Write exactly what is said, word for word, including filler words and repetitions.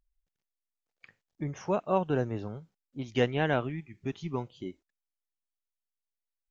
Une fois hors de la maison, il gagna la rue du Petit-Banquier.